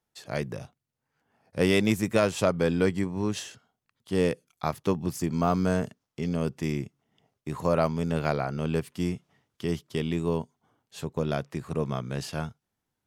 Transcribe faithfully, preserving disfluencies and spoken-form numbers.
Άιντα. Ε, γεννήθηκα στους αμπελόκηπους και αυτό που θυμάμαι είναι ότι η χώρα μου είναι γαλανόλευκη και έχει και λίγο σοκολατή χρώμα μέσα.